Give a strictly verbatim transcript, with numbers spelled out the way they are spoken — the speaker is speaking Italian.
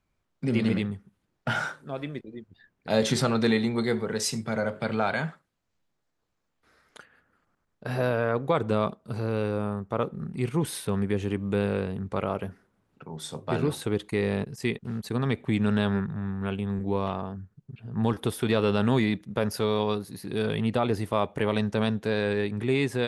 Dimmi, Dimmi, dimmi. dimmi. No, dimmi tu, dimmi. Eh, ci sono delle lingue che vorresti imparare a parlare? Eh, guarda, eh, para- il russo mi piacerebbe imparare. Russo, Il bello. russo perché, sì, mh, secondo me qui non è un- una lingua molto studiata da noi. Penso si- si- eh, in Italia si fa prevalentemente inglese